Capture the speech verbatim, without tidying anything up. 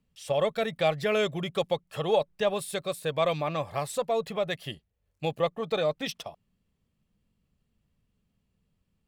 ସରକାରୀ କାର୍ଯ୍ୟାଳୟଗୁଡ଼ିକ ପକ୍ଷରୁ ଅତ୍ୟାବଶ୍ୟକ ସେବାର ମାନ ହ୍ରାସ ପାଉଥିବା ଦେଖି ମୁଁ ପ୍ରକୃତରେ ଅତିଷ୍ଠ।